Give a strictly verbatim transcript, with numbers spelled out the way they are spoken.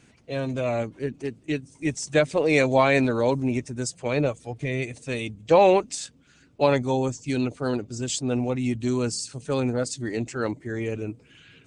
And uh, it, it, it, it's definitely a Y in the road when you get to this point of, okay, if they don't want to go with you in a permanent position, then what do you do as fulfilling the rest of your interim period? And